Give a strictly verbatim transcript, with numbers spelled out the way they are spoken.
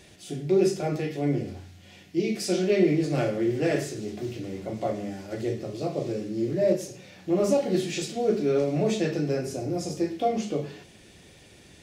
судьбы стран третьего мира. И, к сожалению, не знаю, является ли Путин и компания агентом Запада, не является. Но на Западе существует мощная тенденция. Она состоит в том, что